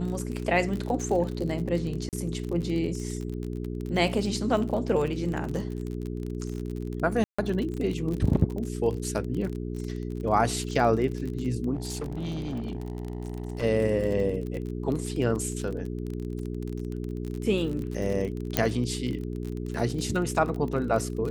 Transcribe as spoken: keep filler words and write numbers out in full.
uma música que traz muito conforto, né, pra gente, assim, tipo de... né, que a gente não tá no controle de nada. Na verdade, eu nem vejo muito como conforto, sabia? Eu acho que a letra diz muito sobre é, é, confiança, né? Sim. É, que a gente, a gente não está no controle das coisas,